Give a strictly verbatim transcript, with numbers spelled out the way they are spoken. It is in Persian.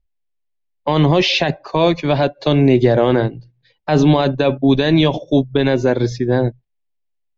آنها شکاک و حتی نگرانند از مودب بودن یا خوب به نظر رسیدن.